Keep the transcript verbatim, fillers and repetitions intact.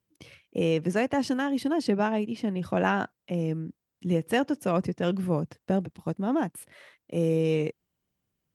וזו הייתה השנה הראשונה שבה ראיתי שאני יכולה לייצר תוצאות יותר גבוהות, בהרבה פחות מאמץ.